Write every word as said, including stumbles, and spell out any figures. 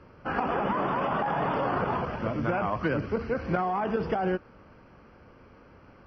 Does that fit? No, I just got here.